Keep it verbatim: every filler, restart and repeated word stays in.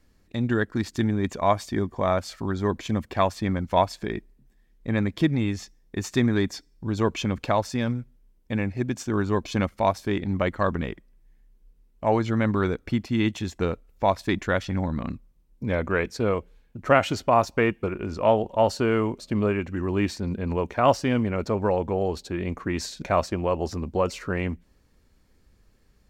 indirectly stimulates osteoclasts for resorption of calcium and phosphate. And in the kidneys, it stimulates resorption of calcium and inhibits the resorption of phosphate and bicarbonate. Always remember that P T H is the phosphate trashing hormone. Yeah, great. So it trashes phosphate, but it is all also stimulated to be released in, in low calcium. You know, its overall goal is to increase calcium levels in the bloodstream.